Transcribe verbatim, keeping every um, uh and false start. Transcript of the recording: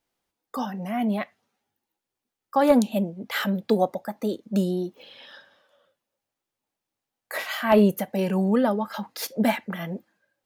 ก่อนหน้าเนี้ยก็ยังเห็นทำตัวปกติดีใครจะไปรู้แล้วว่าเขาคิดแบบนั้น